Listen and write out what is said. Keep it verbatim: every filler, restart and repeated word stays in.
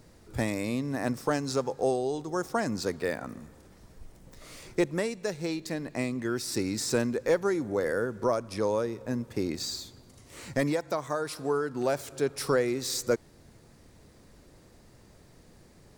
pain, and friends of old were friends again. It made the hate and anger cease, and everywhere brought joy and peace. And yet the harsh word left a trace, the